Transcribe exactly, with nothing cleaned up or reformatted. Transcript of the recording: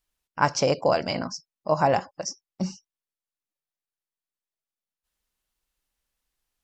A Checo al menos. Ojalá, pues.